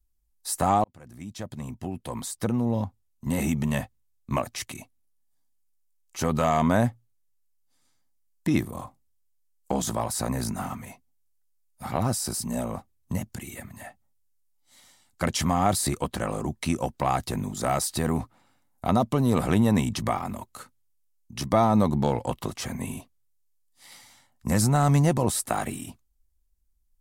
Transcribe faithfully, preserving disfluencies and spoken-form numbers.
Stál pred výčapným pultom strnulo, nehybne, mlčky. Čo dáme? Pivo, ozval sa neznámy. Hlas znel nepríjemne. Krčmár si otrel ruky o plátenú zásteru a naplnil hlinený džbánok. Džbánok bol otlčený. Neznámy nebol starý.